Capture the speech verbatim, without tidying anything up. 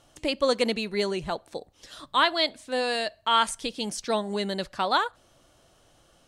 people are going to be really helpful. I went for ass-kicking strong women of colour.